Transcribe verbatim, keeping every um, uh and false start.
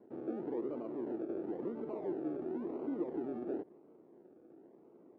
Un programa producido para